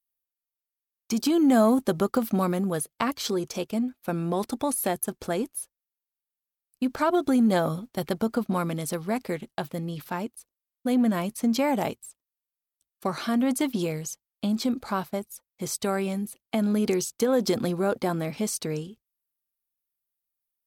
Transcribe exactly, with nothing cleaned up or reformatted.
Did you know the Book of Mormon was actually taken from multiple sets of plates? You probably know that the Book of Mormon is a record of the Nephites, Lamanites, and Jaredites. For hundreds of years, ancient prophets, historians, and leaders diligently wrote down their history.